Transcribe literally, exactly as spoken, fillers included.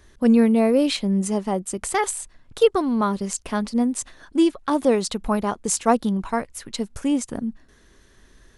When your narrations have had success, keep a modest countenance. Leave others to point out the striking parts which have pleased them.